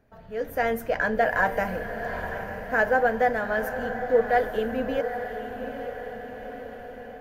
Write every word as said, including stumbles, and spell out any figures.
Health science के अंदर आता है। खाजा बंदा नवाज की total M B B S